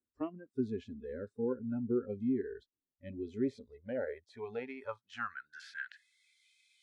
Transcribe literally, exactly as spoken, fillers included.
prominent physician there for a number of years, and was recently married to a lady of German descent.